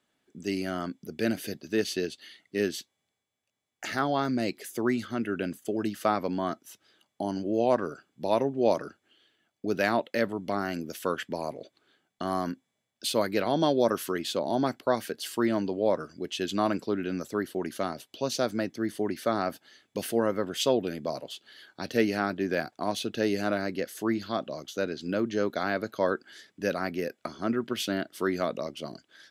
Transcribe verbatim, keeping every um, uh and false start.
the um, the benefit to this is is how I make three hundred forty-five a month on water, bottled water, without ever buying the first bottle. Um, so I get all my water free, so all my profits free on the water, which is not included in the three forty-five. Plus I've made three forty-five before I've ever sold any bottles. I tell you how I do that. I also tell you how I get free hot dogs. That is no joke. I have a cart that I get one hundred percent free hot dogs on.